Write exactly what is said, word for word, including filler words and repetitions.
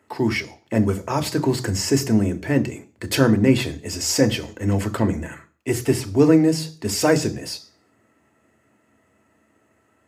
crucial. And with obstacles consistently impending, determination is essential in overcoming them. It's this willingness, decisiveness,